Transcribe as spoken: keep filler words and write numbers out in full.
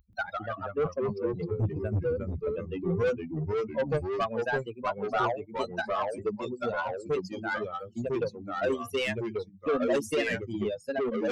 Nước sẽ sử dụng truyền danh được và định định của bên. Ok, và ngoài ra thì cái bản báo hiện tại sử dụng những dự án hiện tại chỉ là dùng A I C. Cái A I C này thì sẽ là